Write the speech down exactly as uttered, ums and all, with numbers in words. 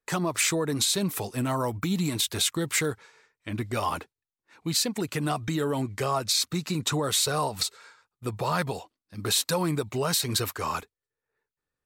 come up short and sinful in our obedience to Scripture and to God. We simply cannot be our own God, speaking to ourselves, the Bible, and bestowing the blessings of God.